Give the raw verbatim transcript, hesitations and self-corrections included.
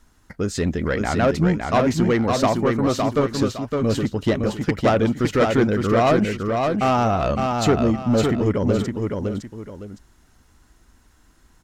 the same thing right now. Now it's right now. obviously way more software for most folks. Most people can't build cloud infrastructure in their garage. Certainly, most people who don't live, people who don't live, people who don't live.